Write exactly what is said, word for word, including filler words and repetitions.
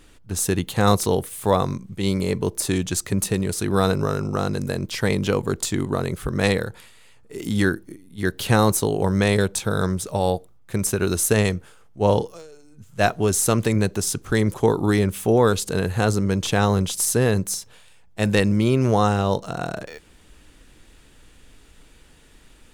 the city council from being able to just continuously run and run and run and then change over to running for mayor. Your your council or mayor terms all consider the same. Well, that was something that the Supreme Court reinforced, and it hasn't been challenged since. And then meanwhile, uh,